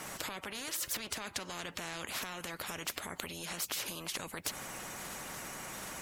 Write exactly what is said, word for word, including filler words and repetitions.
properties. So we talked a lot about how their cottage property has changed over time.